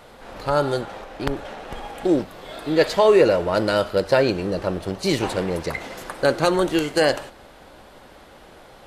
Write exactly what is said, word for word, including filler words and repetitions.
他们应不应该超越了王楠和张怡宁的，他们从技术层面讲，那他们就是在